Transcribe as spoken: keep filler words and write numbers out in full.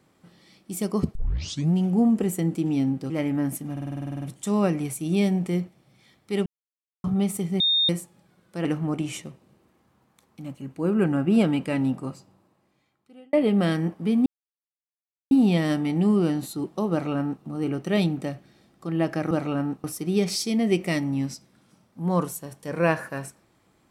y se acostó sin ningún presentimiento. El alemán se marchó al día siguiente, pero dos meses después para los Morillo. En aquel pueblo no había mecánicos, pero el alemán venía a menudo en su Oberland modelo treinta, con la carrocería llena de caños, morzas, terrajas